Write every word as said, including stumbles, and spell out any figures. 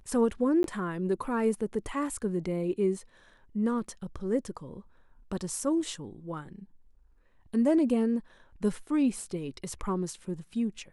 So at one time the cry is that the task of the day is not a political, but a social one. And then again, the free state is promised for the future.